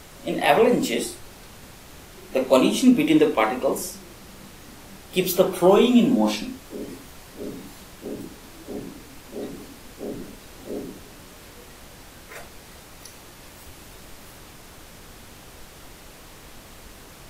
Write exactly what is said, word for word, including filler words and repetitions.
In avalanches, the collision between the particles keeps the throwing in motion.